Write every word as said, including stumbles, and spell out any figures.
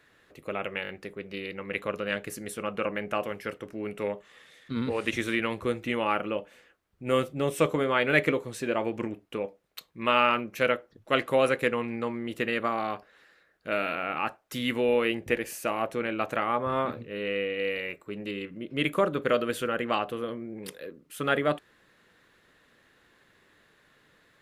particolarmente, quindi non mi ricordo neanche se mi sono addormentato a un certo punto mm. o ho deciso di non continuarlo. Non, non so come mai, non è che lo consideravo brutto, ma c'era qualcosa che non, non mi teneva uh, attivo e interessato nella trama, mm. e quindi mi, mi ricordo però dove sono arrivato. Sono arrivato